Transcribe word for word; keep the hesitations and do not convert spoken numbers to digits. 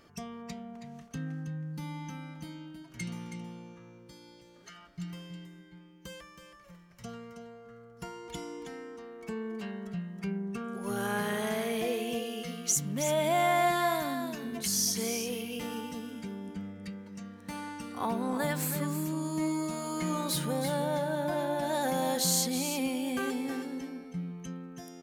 Wise men say only fools rush in.